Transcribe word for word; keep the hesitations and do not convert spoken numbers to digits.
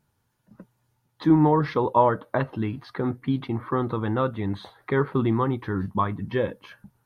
Two martial art athletes compete in front of an audience, carefully monitored by the judge.